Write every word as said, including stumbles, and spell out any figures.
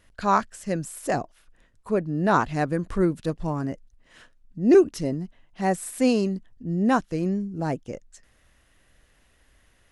Cox himself could not have improved upon it. Newton has seen nothing like it.